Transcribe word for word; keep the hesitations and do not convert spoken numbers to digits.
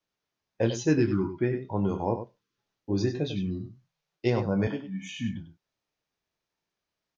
Elle s'est développée en Europe, aux États-Unis et en Amérique du Sud.